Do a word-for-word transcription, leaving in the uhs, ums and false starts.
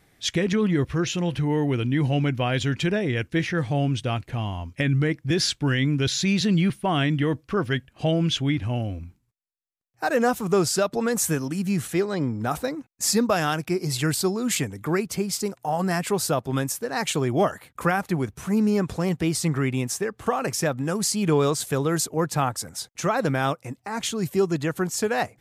Schedule your personal tour with a new home advisor today at Fisher Homes dot com and make this spring the season you find your perfect home sweet home. Had enough of those supplements that leave you feeling nothing? Symbiotica is your solution to great-tasting, all-natural supplements that actually work. Crafted with premium plant-based ingredients, their products have no seed oils, fillers, or toxins. Try them out and actually feel the difference today.